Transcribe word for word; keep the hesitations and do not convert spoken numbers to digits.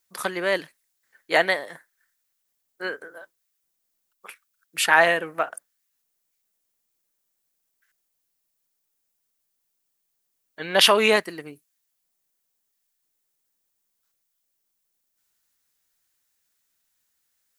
خلي بالك يعني. مش عارف بقى. النشويات اللي فيه.